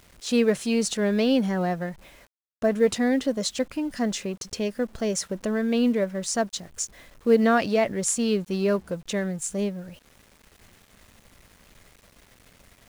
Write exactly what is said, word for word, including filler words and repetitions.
She refused to remain, however, but returned to the stricken country to take her place with the remainder of her subjects, who had not yet received the yoke of German slavery.